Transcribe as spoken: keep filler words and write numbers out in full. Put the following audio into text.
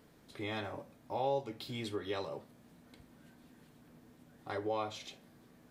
piano, all the keys were yellow. I washed